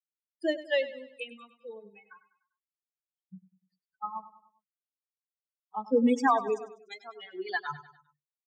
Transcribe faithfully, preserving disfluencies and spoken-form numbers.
เคยเคยดูเกมออฟโธรนส์ไหมคะอ๋ออ๋อคือไม่ชอบไม่ชอบแนวนี้แหละค่ะ